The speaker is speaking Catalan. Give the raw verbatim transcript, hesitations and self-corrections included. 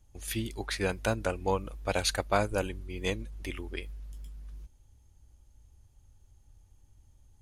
Confí occidental del món per escapar de l'imminent diluvi.